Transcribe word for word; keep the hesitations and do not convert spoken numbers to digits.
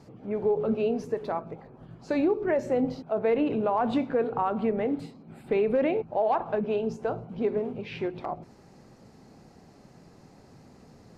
you go against the topic. So you present a very logical argument favoring or against the given issue topic.